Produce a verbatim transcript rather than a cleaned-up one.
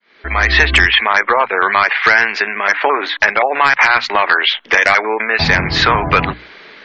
my sisters, my brother, my friends and my foes, and all my past lovers, that I will miss and so but